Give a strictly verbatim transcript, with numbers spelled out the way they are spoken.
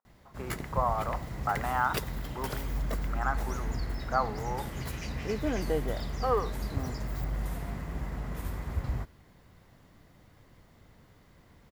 ki koro palenga bobi menakulu kawo itu nteja oh